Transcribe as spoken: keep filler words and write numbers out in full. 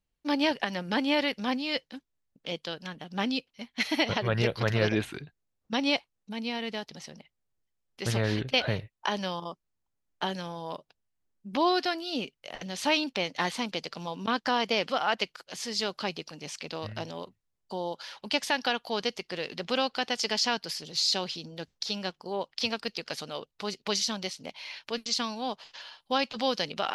マニュアル、あの、マニュアル、マニュ、んえっと、なんだ、マニュ、ま、ある、で、マニュア、マニュア言葉で。ルです。マニュ、マニュアルで合ってますよね。で、そう。マニュアル、で、はい。あの、あの、ボードに、あの、サインペン、あ、サインペンというかもうマーカーでブワーって数字を書いていくんですけど、あうん。の、こう、お客さんからこう出てくる、で、ブローカーたちがシャウトする商品の金額を、金額っていうかそのポジ、ポジションですね。ポジションをホワイトボードにバ